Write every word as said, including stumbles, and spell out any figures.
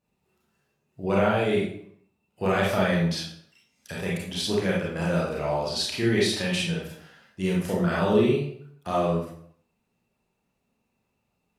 What I what I find, I think, just looking at the meta of it all, is this curious tension of the informality of